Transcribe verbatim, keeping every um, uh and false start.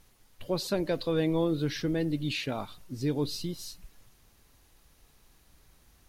trois cent quatre-vingt-onze chemin des Guichards, zéro six,